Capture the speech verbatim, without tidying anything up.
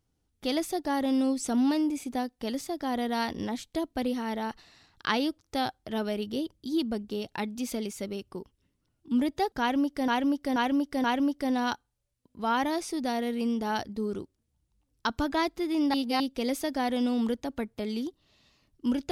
ಕೆಲಸಗಾರನು ಸಂಬಂಧಿಸಿದ ಕೆಲಸಗಾರರ ನಷ್ಟ ಪರಿಹಾರ ಆಯುಕ್ತರವರಿಗೆ ಈ ಬಗ್ಗೆ ಅರ್ಜಿ ಸಲ್ಲಿಸಬೇಕು. ಮೃತ ಕಾರ್ಮಿಕ ಕಾರ್ಮಿಕ ಕಾರ್ಮಿಕ ಕಾರ್ಮಿಕನ ವಾರಸುದಾರರಿಂದ ದೂರು. ಅಪಘಾತದಿಂದ ಕೆಲಸಗಾರನು ಮೃತಪಟ್ಟಲ್ಲಿ ಮೃತ